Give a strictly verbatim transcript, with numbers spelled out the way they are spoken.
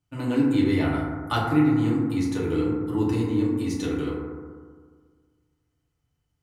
ങ്ങൾ ഇവയാണ്: acridinium ഈസ്റ്ററുകളും ruthenium ഈസ്റ്ററുകളും.